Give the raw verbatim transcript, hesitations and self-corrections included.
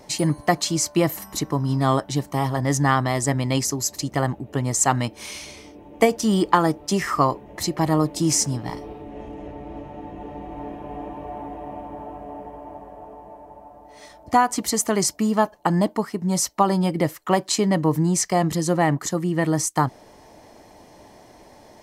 Jen ptačí zpěv připomínal, že v téhle neznámé zemi nejsou s přítelem úplně sami. Teď jí ale ticho připadalo tísnivé. Ptáci přestali zpívat a nepochybně spali někde v kleči nebo v nízkém březovém křoví vedle stanu.